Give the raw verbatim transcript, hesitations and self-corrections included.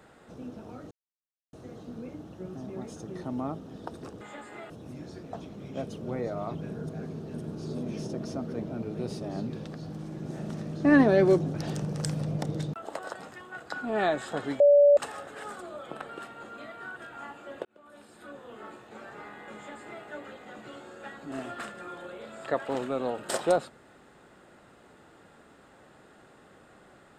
It wants to come up. That's way off. Stick something under this end. Anyway, we'll... Yeah, it's like we... Yeah. A couple of little just